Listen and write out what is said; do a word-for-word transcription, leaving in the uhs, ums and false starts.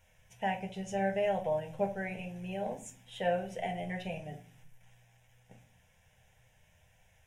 Packages are available, incorporating meals, shows, and entertainment.